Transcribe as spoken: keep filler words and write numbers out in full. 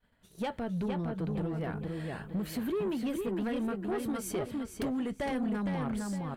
Я подумала, Я подумала тут, друзья, друзья, мы все время, мы если, время, говорим, если говорим о космосе, космосе, то улетаем, то улетаем на Марс. На Марс.